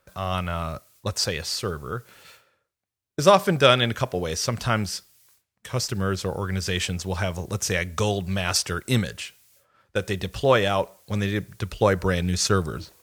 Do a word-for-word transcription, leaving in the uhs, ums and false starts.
on, a, let's say, a server is often done in a couple ways. Sometimes customers or organizations will have, let's say, a gold master image that they deploy out when they de- deploy brand new servers.